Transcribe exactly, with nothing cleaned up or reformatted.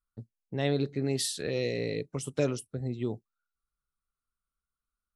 να είμαι ειλικρινής, ε, προς το τέλος του παιχνιδιού.